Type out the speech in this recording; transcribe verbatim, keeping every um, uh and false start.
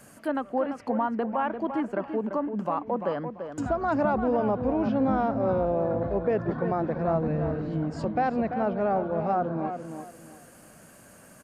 На користь команди «Беркут» із рахунком два один. Сама гра була напружена, обидві команди грали, і суперник наш грав гарно.